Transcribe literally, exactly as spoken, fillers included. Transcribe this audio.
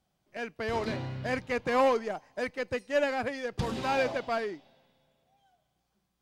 El peor es el que te odia, el que te quiere agarrar y deportar de este país.